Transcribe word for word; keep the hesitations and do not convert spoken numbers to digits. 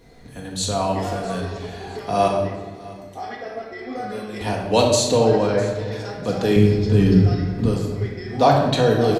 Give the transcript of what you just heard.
and himself, and then uh, and then they had one stowaway, but they, they the documentary really